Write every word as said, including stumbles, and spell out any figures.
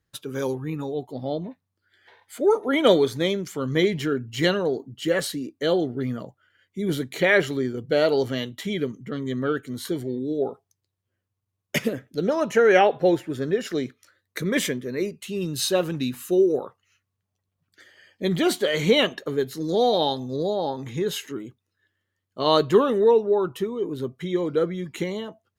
of El Reno, Oklahoma. Fort Reno was named for Major General Jesse L. Reno. He was a casualty of the Battle of Antietam during the American Civil War. The military outpost was initially commissioned in eighteen seventy-four. And just a hint of its long, long history. Uh, during World War Two, it was a P O W camp.